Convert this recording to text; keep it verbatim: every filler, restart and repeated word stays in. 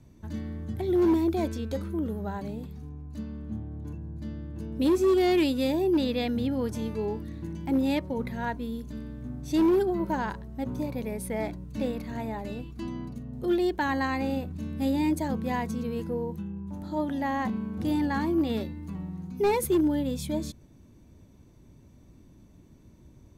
အလူနန်းတက်ကြီးတစ်ခုလိုပါပဲမင်းစည်းကဲတွေရဲနေတဲ့မီးဘိုကြီးကိုအမြဲပို့ထားပြီးရင်မီးဦးကမပြတ်တဲ့ဆက်တည်ထားရတယ်ဦးလေးပါလာတဲ့ငရမ်းကြောက်ပြားကြီးတွေကိုဖုတ်လိုက်ကင်လိုက်နဲ့နှဲစီမွေးတွေရွှဲ